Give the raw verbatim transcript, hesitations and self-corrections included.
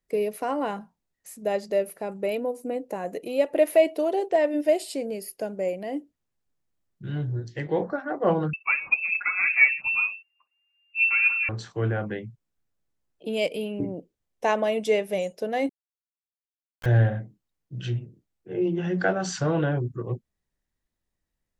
que eu ia falar. A cidade deve ficar bem movimentada. E a prefeitura deve investir nisso também, né? Uhum. É igual o carnaval, né? Quando se for olhar bem. Em, em tamanho de evento, né? É, de, e arrecadação, né?